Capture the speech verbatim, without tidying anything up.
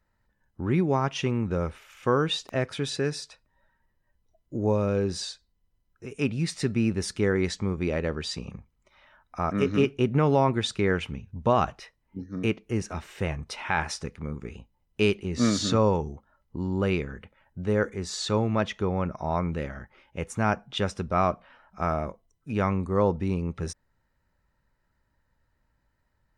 Rewatching the first Exorcist was, it used to be the scariest movie I'd ever seen. Uh, mm-hmm. it, it, it no longer scares me, but mm-hmm. it is a fantastic movie. It is mm-hmm. so layered. There is so much going on there. It's not just about a young girl being possessed.